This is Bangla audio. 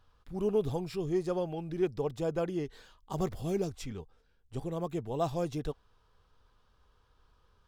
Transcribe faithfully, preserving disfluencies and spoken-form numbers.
পুরনো ধ্বংস হয়ে যাওয়া মন্দিরের দরজায় দাঁড়িয়ে আমার ভয় লাগছিল, যখন আমাকে বলা হয় যে এটা